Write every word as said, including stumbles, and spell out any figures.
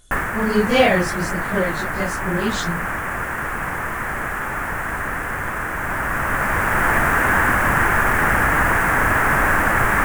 Only theirs was the courage of desperation.